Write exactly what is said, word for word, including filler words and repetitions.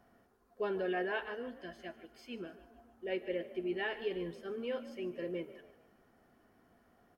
Cuando la edad adulta se aproxima, la hiperactividad y el insomnio se incrementan.